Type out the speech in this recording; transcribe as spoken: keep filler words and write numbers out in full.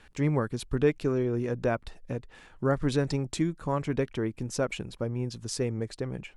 Dreamwork is particularly adept at representing two contradictory conceptions by means of the same mixed image.